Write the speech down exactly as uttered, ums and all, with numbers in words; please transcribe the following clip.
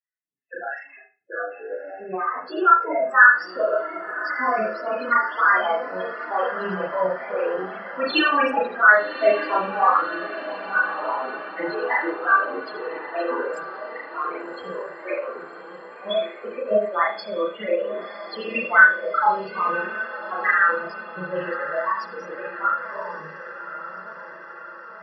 Yeah, do you often adapt sort of tones? So you have clients and it's like music all three. Would you always be trying to focus on one and do that as well, or would you always find two or three? And if, if it is like two or three, do you do that with the content around the videos that are specific platforms?